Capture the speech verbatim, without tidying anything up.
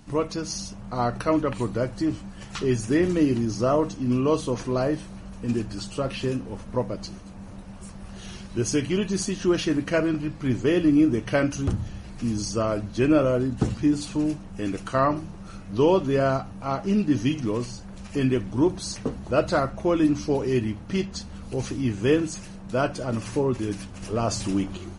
Protests are counterproductive as they may result in loss of life and the destruction of property. The security situation currently prevailing in the country is uh, generally peaceful and calm, though there are individuals and groups that are calling for a repeat of events that unfolded last week.